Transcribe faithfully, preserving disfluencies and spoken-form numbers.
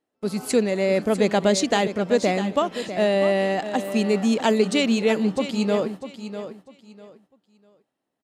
Posizione le proprie capacità e il proprio tempo eh, al fine di alleggerire un pochino